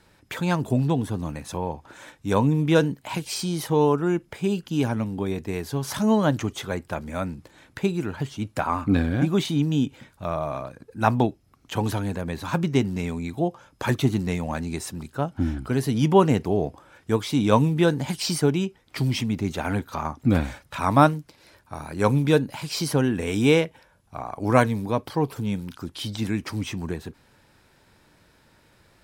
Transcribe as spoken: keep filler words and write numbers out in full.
평양 공동선언에서 영변 핵시설을 폐기하는 거에 대해서 상응한 조치가 있다면 폐기를 할 수 있다. 네. 이것이 이미 어, 남북 정상회담에서 합의된 내용이고 밝혀진 내용 아니겠습니까? 음. 그래서 이번에도 역시 영변 핵시설이 중심이 되지 않을까. 네. 다만 아, 영변 핵시설 내에 아, 우라늄과 플루토늄 그 기지를 중심으로 해서